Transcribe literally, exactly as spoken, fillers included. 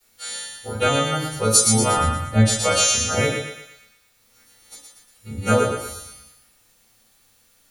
Well then, let's move on. Next question, right? No.